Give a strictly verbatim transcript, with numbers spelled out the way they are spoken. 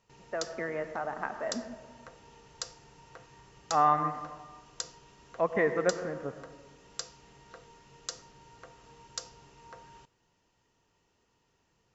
So curious how that happened. Um, okay, so that's an interesting.